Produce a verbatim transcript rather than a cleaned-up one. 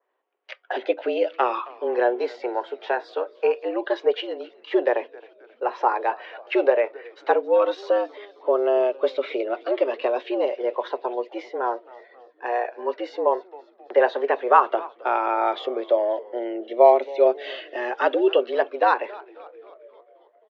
anche qui ha un grandissimo successo e Lucas decide di chiudere la saga, chiudere Star Wars con eh, questo film, anche perché alla fine gli è costata moltissima, eh, moltissimo della sua vita privata, ha subito un divorzio, eh, ha dovuto dilapidare